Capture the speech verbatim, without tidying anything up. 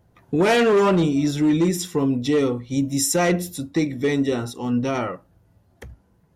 When Ronnie is released from jail, he decides to take vengeance on Daryl.